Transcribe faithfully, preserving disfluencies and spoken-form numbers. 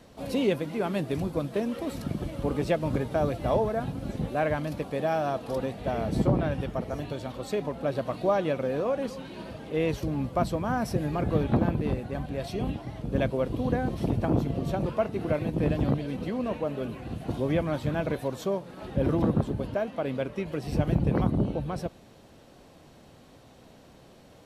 Sí, efectivamente, muy contentos porque se ha concretado esta obra, largamente esperada por esta zona del departamento de San José, por Playa Pascual y alrededores. Es un paso más en el marco del plan de, de ampliación de la cobertura que estamos impulsando particularmente del año dos mil veintiuno, cuando el Gobierno Nacional reforzó el rubro presupuestal para invertir precisamente en más cupos, más